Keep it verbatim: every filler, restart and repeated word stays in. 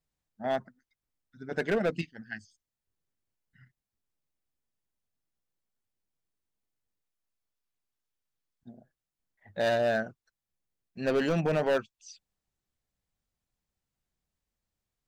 اه، هتبقى تجربه لطيفه انا حاسس. آه نابليون بونابرت.